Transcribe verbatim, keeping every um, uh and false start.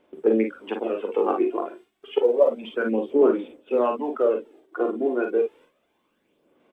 per începerea săptămâna viitoare. Și au luat niște măsuri să aducă cărbune de